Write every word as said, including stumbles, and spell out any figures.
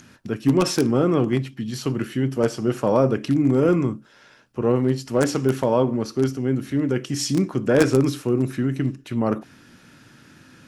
daqui uma semana alguém te pedir sobre o filme, tu vai saber falar. Daqui um ano, provavelmente tu vai saber falar algumas coisas também do filme. Daqui cinco, dez anos, se for um filme que te marcou